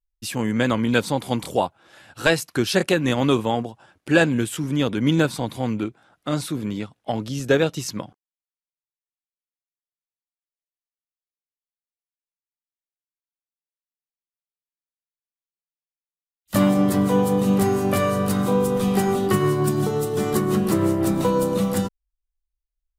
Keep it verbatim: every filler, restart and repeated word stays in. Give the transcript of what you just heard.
humaine en mille neuf cent trente-trois. Reste que chaque année en novembre plane le souvenir de mille neuf cent trente-deux, un souvenir en guise d'avertissement.